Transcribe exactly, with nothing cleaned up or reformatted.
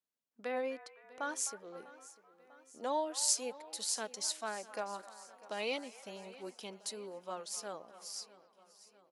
Very possibly, nor seek to satisfy God by anything we can do of ourselves.